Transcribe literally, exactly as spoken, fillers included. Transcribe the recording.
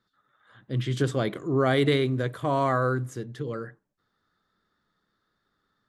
And she's just like writing the cards into her.